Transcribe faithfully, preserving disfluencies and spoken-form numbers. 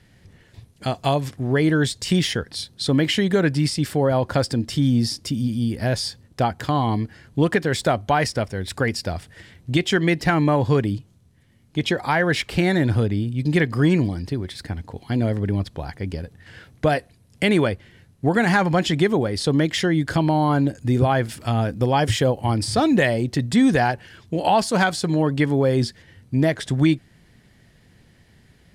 uh, of Raiders t-shirts. So make sure you go to D C four L Custom Tees, T E E S dot com. Look at their stuff. Buy stuff there. It's great stuff. Get your Midtown Mo hoodie. Get your Irish Cannon hoodie. You can get a green one, too, which is kind of cool. I know everybody wants black. I get it. But anyway, we're going to have a bunch of giveaways, so make sure you come on the live uh, the live show on Sunday to do that. We'll also have some more giveaways next week.